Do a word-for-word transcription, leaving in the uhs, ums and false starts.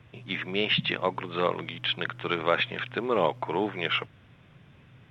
i w mieście ogród zoologiczny, który właśnie w tym roku również